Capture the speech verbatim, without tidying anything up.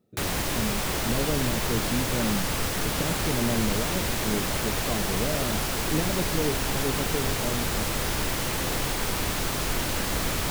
Knowing that there's even dissension among the right groups with Sagarera, now this really powers up their own